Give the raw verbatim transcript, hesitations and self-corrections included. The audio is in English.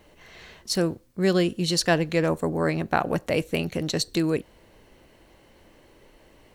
So really, you just got to get over worrying about what they think and just do it.